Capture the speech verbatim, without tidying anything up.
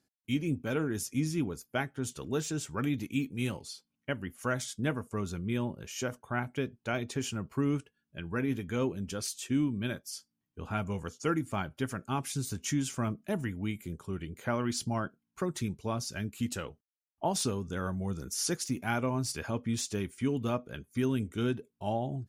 Eating better is easy with Factor's delicious, ready-to-eat meals. Every fresh, never-frozen meal is chef-crafted, dietitian-approved, and ready to go in just two minutes. You'll have over thirty-five different options to choose from every week, including Calorie Smart, Protein Plus, and Keto. Also, there are more than sixty add-ons to help you stay fueled up and feeling good all